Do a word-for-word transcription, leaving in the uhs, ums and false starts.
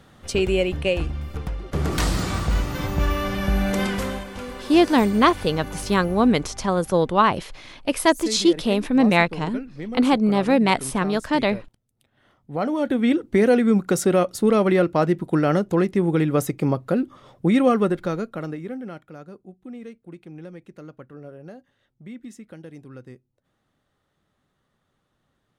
செய்தி அறிக்கை. He had learned nothing of this young woman to tell his old wife, except that she came from America and had never met Samuel Cutter. வனுவாட்டுவில் பேரழிவு மிக்க சூறாவளியால் பாதிப்புக்குள்ளான தொலைத்தீவுகளில் வசிக்கும் மக்கள் உயிர் வாழ்வதற்காக கடந்த இரண்டு நாட்களாக உப்பு நீரை குடிக்கும் நிலைமைக்கு தள்ளப்பட்டுள்ளனர் என பிபிசி கண்டறிந்துள்ளது.